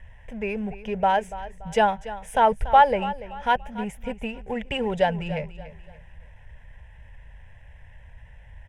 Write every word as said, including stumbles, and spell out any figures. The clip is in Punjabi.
ਦੇ ਮੁੱਕੇਬਾਜ਼ ਜਾਂ ਸਾਊਥਪਾ ਲਈ ਹੱਥ ਦੀ ਸਥਿਤੀ ਉਲਟੀ ਹੋ ਜਾਂਦੀ ਹੈ।